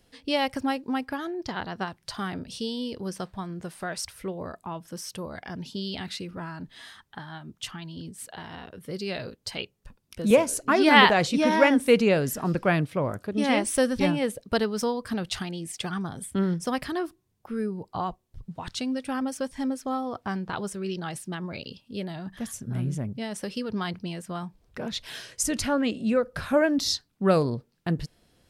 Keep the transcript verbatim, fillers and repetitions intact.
Yeah, because my, my granddad at that time, he was up on the first floor of the store, and he actually ran um, Chinese uh, videotape business. Yes, I yeah, remember that. You yes. could rent videos on the ground floor, couldn't yeah, you? Yeah, so the thing yeah. is, but it was all kind of Chinese dramas. Mm. So I kind of grew up watching the dramas with him as well, and that was a really nice memory, you know. That's amazing. Um, yeah, so he would mind me as well. Gosh. So tell me, your current role and